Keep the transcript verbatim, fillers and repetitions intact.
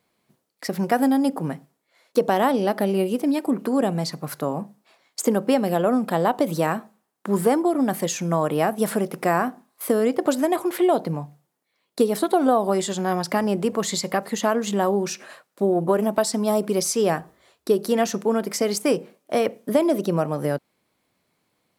Ξαφνικά δεν ανήκουμε. Και παράλληλα καλλιεργείται μια κουλτούρα μέσα από αυτό, στην οποία μεγαλώνουν καλά παιδιά που δεν μπορούν να θέσουν όρια, διαφορετικά θεωρείται πως δεν έχουν φιλότιμο. Και γι' αυτό το λόγο, ίσως να μας κάνει εντύπωση σε κάποιους άλλους λαούς που μπορεί να πας σε μια υπηρεσία και εκεί να σου πούν ότι ξέρεις τι, ε, δεν είναι δική μου αρμοδιότητα.